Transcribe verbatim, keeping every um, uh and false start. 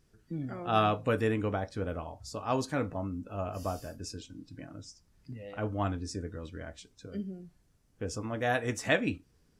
Mm. Uh, but they didn't go back to it at all. So I was kind of bummed uh, about that decision, to be honest. Yeah, yeah. I wanted to see the girls' reaction to it. Mm-hmm. Because something like that, it's heavy.